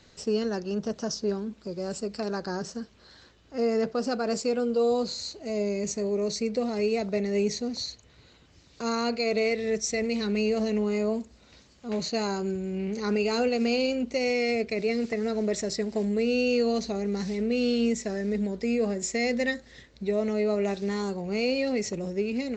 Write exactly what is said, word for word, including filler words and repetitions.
Sí, en la quinta estación, que queda cerca de la casa. Eh, después aparecieron dos eh, segurositos ahí advenedizos a querer ser mis amigos de nuevo. O sea, amigablemente querían tener una conversación conmigo, saber más de mí, saber mis motivos, etcétera. Yo no iba a hablar nada con ellos y se los dije.